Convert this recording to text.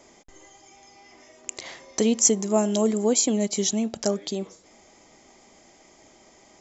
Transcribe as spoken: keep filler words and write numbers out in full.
тридцать два ноль восемь натяжные потолки